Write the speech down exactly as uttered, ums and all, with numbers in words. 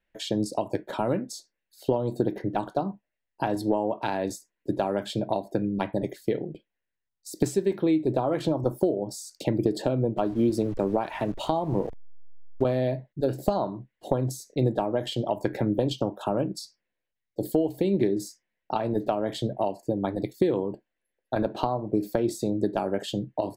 directions of the current flowing through the conductor, as well as the direction of the magnetic field. Specifically, the direction of the force can be determined by using the right-hand palm rule, where the thumb points in the direction of the conventional current, the four fingers are in the direction of the magnetic field, and the palm will be facing the direction of